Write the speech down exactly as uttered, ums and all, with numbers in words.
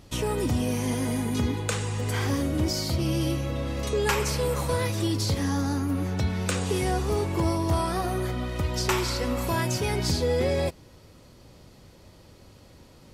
用眼叹息，浪尽花一场，有过往，只剩花间之。